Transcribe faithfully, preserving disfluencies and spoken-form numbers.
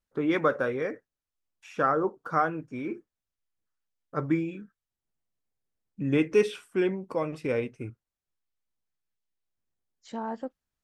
तो ये बताइए, शाहरुख खान की अभी लेटेस्ट फिल्म कौन सी आई थी? शाहरुख